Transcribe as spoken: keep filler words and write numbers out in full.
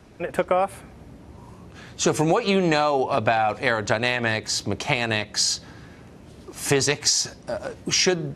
it took off? So from what you know about aerodynamics, mechanics, physics, uh, should